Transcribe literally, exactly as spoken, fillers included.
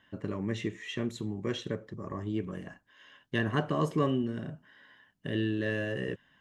حتى لو ماشي في شمس مباشرة بتبقى رهيبة يعني. يعني حتى أصلا ال-